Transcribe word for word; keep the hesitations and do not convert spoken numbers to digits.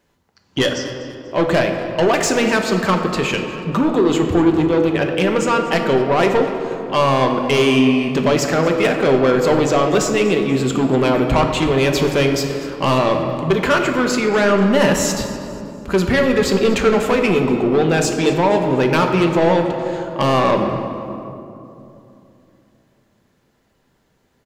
Yes. Okay. Alexa may have some competition. Google is reportedly building an Amazon Echo rival, um, a device kind of like the Echo where it's always on listening and it uses Google Now to talk to you and answer things. Um, a bit of controversy around Nest, because apparently there's some internal fighting in Google. Will Nest be involved? Will they not be involved? Um,